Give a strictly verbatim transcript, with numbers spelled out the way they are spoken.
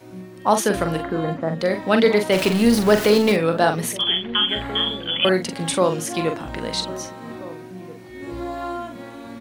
also from the Coolant Center, wondered if they could use what they knew about mosquitoes in order to control mosquito populations.